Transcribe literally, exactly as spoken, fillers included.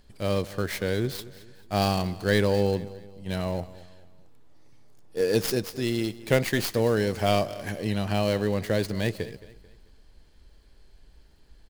of her shows. Um, great old, you know, it's it's the country story of how, you know, how everyone tries to make it.